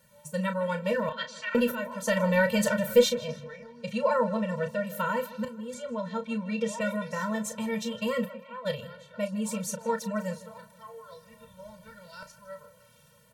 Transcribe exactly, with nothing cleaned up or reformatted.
It's the number one mineral that seventy-five percent of Americans are deficient in. If you are a woman over thirty-five, magnesium will help you rediscover balance, energy, and vitality. Magnesium supports more than